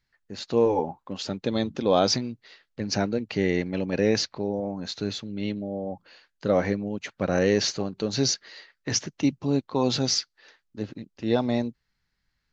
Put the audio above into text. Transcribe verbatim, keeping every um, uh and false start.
Esto constantemente lo hacen pensando en que me lo merezco, esto es un mimo, trabajé mucho para esto. Entonces, este tipo de cosas definitivamente